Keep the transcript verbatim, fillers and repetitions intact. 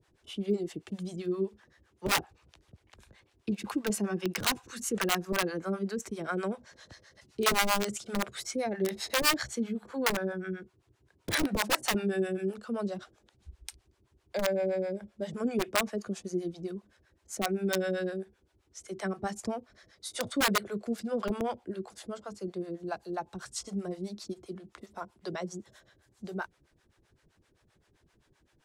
suivez, ne fait plus de vidéos. Voilà. Et du coup, bah, ça m'avait grave poussée. Bah, la, voilà, la dernière vidéo, c'était il y a un an. Et euh, ce qui m'a poussée à le faire, c'est du coup... Euh, bah, en fait, ça me... Comment dire euh, bah, je m'ennuyais pas, en fait, quand je faisais des vidéos. Ça me... C'était un passe-temps. Surtout avec le confinement, vraiment, le confinement, je crois que c'est de la, la partie de ma vie qui était le plus... Enfin, de ma vie, de ma...